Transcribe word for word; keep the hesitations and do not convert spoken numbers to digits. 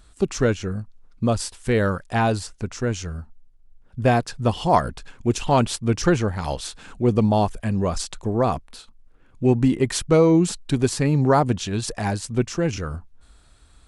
The treasure must fare as the treasure. That the heart, which haunts the treasure house, where the moth and rust corrupt, will be exposed to the same ravages as the treasure.